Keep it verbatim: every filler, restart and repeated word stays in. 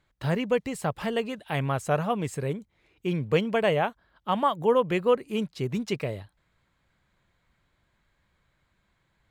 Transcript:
ᱛᱷᱟᱹᱨᱤᱵᱟᱹᱴᱤ ᱥᱟᱯᱷᱟᱭ ᱞᱟᱹᱜᱤᱫ ᱟᱭᱢᱟ ᱥᱟᱨᱦᱟᱣ ᱢᱤᱥᱨᱟᱧ ᱾ ᱤᱧ ᱵᱟᱹᱧ ᱵᱟᱰᱟᱭᱟ ᱟᱢᱟᱜ ᱜᱚᱲᱚ ᱵᱮᱜᱚᱨ ᱤᱧ ᱪᱮᱫ ᱤᱧ ᱪᱮᱠᱟᱭᱟ ᱾